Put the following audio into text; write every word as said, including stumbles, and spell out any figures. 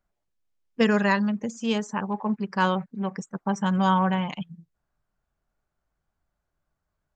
pero realmente sí es algo complicado lo que está pasando ahora. eh,